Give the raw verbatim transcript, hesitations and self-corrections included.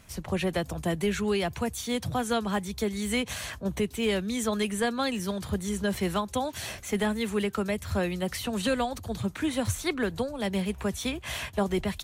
Ce projet d'attentat déjoué à Poitiers, trois hommes radicalisés ont été mis en examen. Ils ont entre dix-neuf et vingt ans. Ces derniers voulaient commettre une action violente contre plusieurs cibles, dont la mairie de Poitiers. Lors des perquisitions